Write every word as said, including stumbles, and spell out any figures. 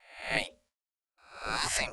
Hey, nothing.